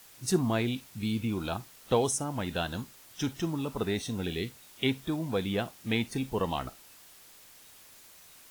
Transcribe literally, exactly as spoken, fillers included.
അഞ്ച് മൈൽ വീതിയുള്ള ടോസ മൈതാനം ചുറ്റുമുള്ള പ്രദേശങ്ങളിലെ ഏറ്റവും വലിയ മേച്ചിൽപ്പുറമാണ്.